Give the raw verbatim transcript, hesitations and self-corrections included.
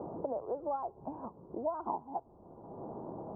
And it was like, wow,